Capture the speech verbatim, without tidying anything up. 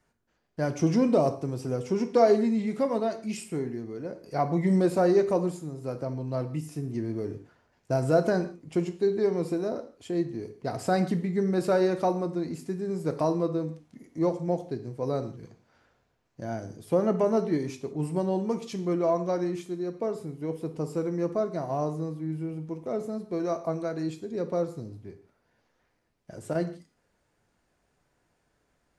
Ya çocuğun da attı mesela. Çocuk daha elini yıkamadan iş söylüyor böyle. Ya bugün mesaiye kalırsınız zaten bunlar bitsin gibi böyle. Ya zaten çocuk da diyor mesela şey diyor. Ya sanki bir gün mesaiye kalmadı istediğinizde de kalmadım yok mok dedim falan diyor. Yani sonra bana diyor işte uzman olmak için böyle angarya işleri yaparsınız. Yoksa tasarım yaparken ağzınızı yüzünüzü burkarsanız böyle angarya işleri yaparsınız diyor. Ya sanki